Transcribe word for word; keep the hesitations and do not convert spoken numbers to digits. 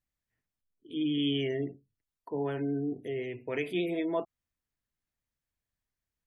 Y con, eh, por X motivo